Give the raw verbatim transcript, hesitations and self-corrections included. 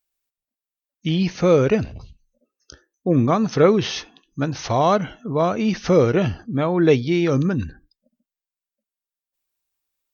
I føre. Ungan frøs, men far var i føre med å leie i ømmen.